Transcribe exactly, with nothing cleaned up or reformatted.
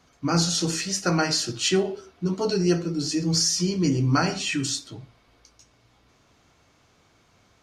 Mas o sofista mais sutil não poderia produzir um símile mais justo.